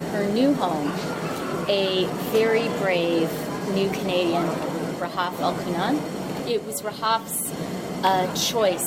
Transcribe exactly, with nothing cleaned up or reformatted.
her new home, a very brave new Canadian, Rahaf El Kounan. It was Rahaf's uh, choice